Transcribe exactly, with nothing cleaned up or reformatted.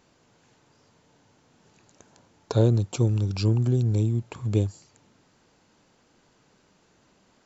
тайна темных джунглей на ютубе